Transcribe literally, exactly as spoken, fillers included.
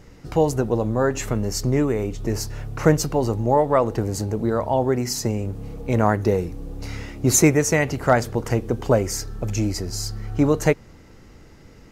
Principles that will emerge from this new age, this principles of moral relativism that we are already seeing in our day. You see, this Antichrist will take the place of Jesus. He will take